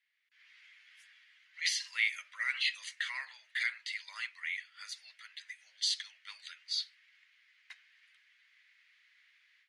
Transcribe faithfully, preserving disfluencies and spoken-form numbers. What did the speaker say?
Recently, a branch of Carlow County Library has opened in the old school buildings.